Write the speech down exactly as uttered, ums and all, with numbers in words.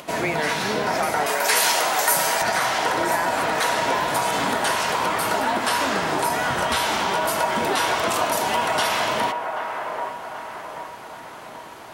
Greener on our road.